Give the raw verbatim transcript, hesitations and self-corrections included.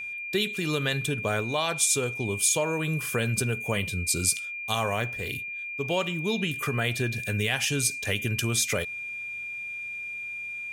Deeply lamented by a large circle of sorrowing friends and acquaintances, R I P. The body will be cremated and the ashes taken to Australia.